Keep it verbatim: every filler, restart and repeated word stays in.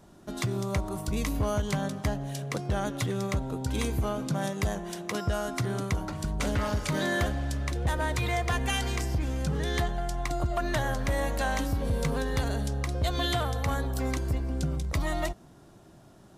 Without you, I could feel fall and die. Without you, I could give up my life. Without you, without you. Never did it back and it's you. Open up, make us feel love.